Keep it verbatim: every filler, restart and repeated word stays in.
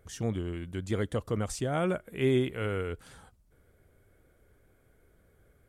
fonction de, de directeur commercial et euh,